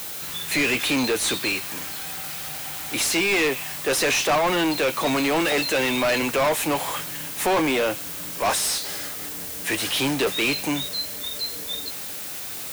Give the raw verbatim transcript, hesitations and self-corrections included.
für ihre Kinder zu beten. Ich sehe das Erstaunen der Kommunioneltern in meinem Dorf noch vor mir. Was? Für die Kinder beten?